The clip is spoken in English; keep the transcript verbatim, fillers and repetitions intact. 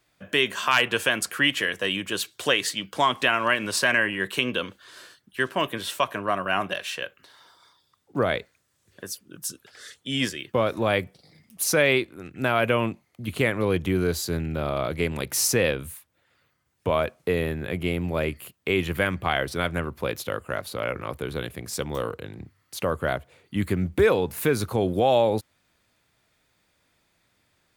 big high defense creature that you just place, you plonk down right in the center of your kingdom, your opponent can just fucking run around that shit. Right. It's it's easy. But like, say now I don't. You can't really do this in uh, a game like Civ, but in a game like Age of Empires, and I've never played StarCraft, so I don't know if there's anything similar in StarCraft. You can build physical walls